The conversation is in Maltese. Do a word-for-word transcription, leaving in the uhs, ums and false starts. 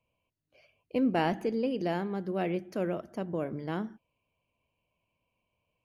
Imbagħad illejla madwar it-toroq ta' Bormla.